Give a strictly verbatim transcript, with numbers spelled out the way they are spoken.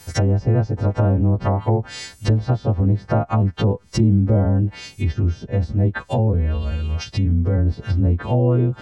Esta ya sea se trata del nuevo trabajo del saxofonista alto Tim Berne y sus Snake Oil, los Tim Berne's Snake Oil.